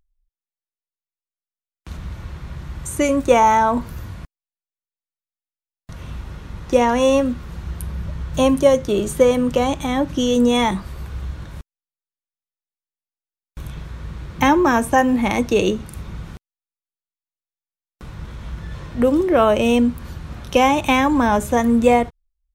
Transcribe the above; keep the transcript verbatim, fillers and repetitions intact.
Xin chào. Chào em. Em cho chị xem cái áo kia nha. Áo màu xanh hả chị? Đúng rồi em. Cái áo màu xanh da